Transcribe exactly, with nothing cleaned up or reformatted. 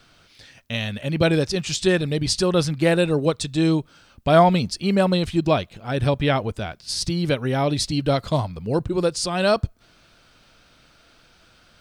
And anybody that's interested and maybe still doesn't get it or what to do, by all means, email me if you'd like. I'd help you out with that. Steve at reality steve dot com. The more people that sign up,